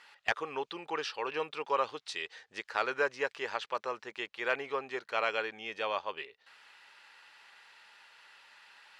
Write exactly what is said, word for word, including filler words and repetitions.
এখন নতুন করে ষড়যন্ত্র করা হচ্ছে যে খালেদা জিয়াকে হাসপাতাল থেকে কেরানীগঞ্জের কারাগারে নিয়ে যাওয়া হবে।